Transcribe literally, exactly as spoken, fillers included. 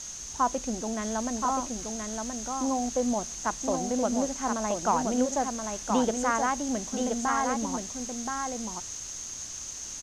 พอไปถึงตรงนั้นแล้วมันก็ไปถึงตรงนั้นแล้วมันก็งงไปหมดสับสนไปหมดไม่รู้จะทำอะไรก่อนไม่รู้จะทำอะไรก่อนดีกับซาร่าดีเหมือนคนเป็นบ้าเลยหมอเหมือนคนเป็นบ้าเลยหมอ